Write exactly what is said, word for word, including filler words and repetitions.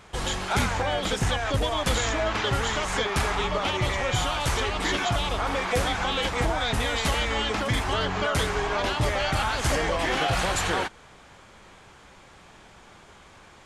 He throws it up the middle of the short, intercepted. Alabama's Rashad Johnson's got it. forty-five forty, near sideline, thirty-five thirty. And Alabama has the ball.